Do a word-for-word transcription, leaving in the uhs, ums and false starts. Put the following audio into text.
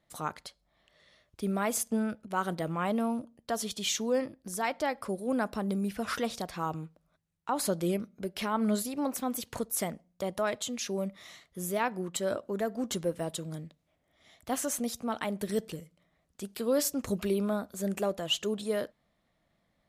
fragt. Die meisten waren der Meinung, dass sich die Schulen seit der Corona-Pandemie verschlechtert haben. Außerdem bekamen nur siebenundzwanzig Prozent der deutschen Schulen sehr gute oder gute Bewertungen. Das ist nicht mal ein Drittel. Die größten Probleme sind laut der Studie